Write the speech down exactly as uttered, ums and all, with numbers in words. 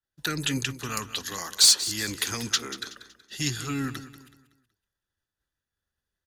Attempting to pull out the rocks he encountered, he heard